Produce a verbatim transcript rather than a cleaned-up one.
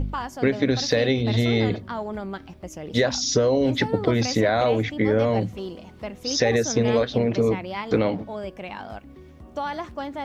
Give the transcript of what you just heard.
prefiro série de, de ação, tipo policial, espião. Série assim não gosto muito, não.